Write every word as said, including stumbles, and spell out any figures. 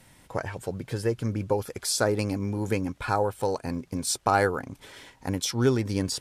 quite helpful because they can be both exciting and moving and powerful and inspiring. And it's really the inspiration